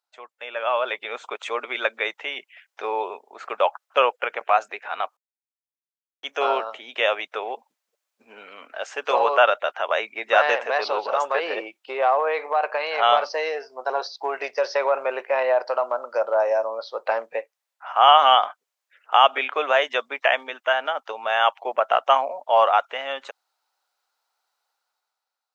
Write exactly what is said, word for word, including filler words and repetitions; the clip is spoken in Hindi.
चोट नहीं लगा होगा, लेकिन उसको चोट भी लग गई थी, तो उसको डॉक्टर डॉक्टर के पास दिखाना तो ठीक है। अभी तो ऐसे तो, तो होता रहता था भाई कि जाते मैं, थे मैं तो लोग हंसते भाई थे कि आओ एक बार कहीं हाँ, एक बार से मतलब स्कूल टीचर से एक बार मिल के यार, थोड़ा मन कर रहा है यार उस टाइम पे। हाँ हाँ हाँ बिल्कुल भाई, जब भी टाइम मिलता है ना तो मैं आपको बताता हूँ और आते हैं।